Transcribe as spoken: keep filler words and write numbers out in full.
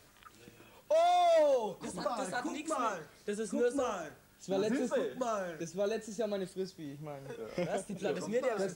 Oh, das guck hat, mal, das hat guck mal. Mit. Das ist guck nur so. Mal. Das war, letztes, guck mal. Das war letztes Jahr meine Frisbee, ich meine. Was? Die Platte ist mir der.